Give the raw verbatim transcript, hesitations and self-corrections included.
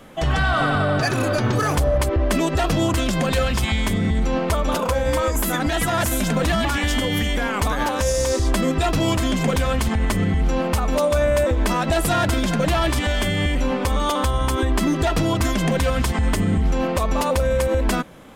No tempo dos bolhões, na mesa dos bolhões, no tempo dos bolhões, a dança dos bolhões, no tempo dos bolhões, papai.